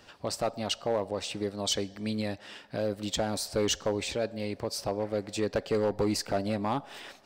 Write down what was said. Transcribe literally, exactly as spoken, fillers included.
ostatnia szkoła właściwie w naszej gminie, wliczając tutaj szkoły średnie i podstawowe, gdzie takiego boiska nie ma.